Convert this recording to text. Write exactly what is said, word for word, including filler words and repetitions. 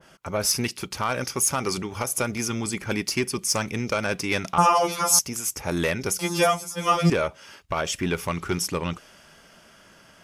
Aber es finde ich total interessant. Also du hast dann diese Musikalität sozusagen in deiner D N A, dieses Talent. Es gibt ja wieder Beispiele von Künstlerinnen.